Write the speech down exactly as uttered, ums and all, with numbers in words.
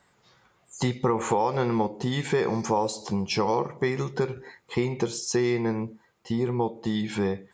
Die profanen Motive umfassten Genrebilder, Kinderszenen, Tiermotive